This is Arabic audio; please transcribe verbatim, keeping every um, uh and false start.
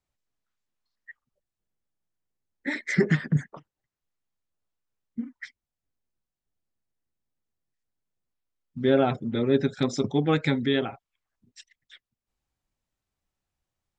بيلعب في الدوريات الخمسة الكبرى، كان بيلعب.